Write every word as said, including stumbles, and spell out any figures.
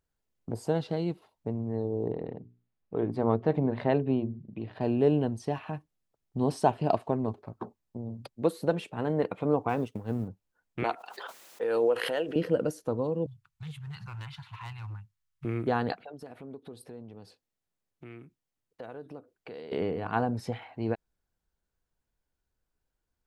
بس انا شايف ان زي ما قلت لك ان الخيال بي... بيخلي لنا مساحه نوسع فيها افكارنا اكتر. مم. بص، ده مش معناه ان الافلام الواقعيه مش مهمه، لا. هو الخيال بيخلق بس تجارب مش بنقدر نعيشها في الحياه اليوميه. مم. يعني افلام زي افلام دكتور سترينج مثلا مم. تعرض لك آه، عالم سحري بقى